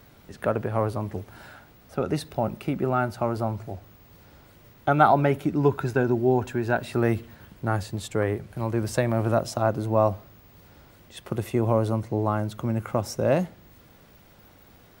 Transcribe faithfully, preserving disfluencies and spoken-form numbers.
It's got to be horizontal. So at this point, keep your lines horizontal. And that'll make it look as though the water is actually nice and straight. And I'll do the same over that side as well. Just put a few horizontal lines coming across there.